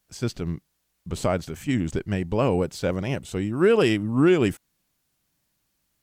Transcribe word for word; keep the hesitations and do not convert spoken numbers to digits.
system besides the fuse that may blow at seven amps. So you really, really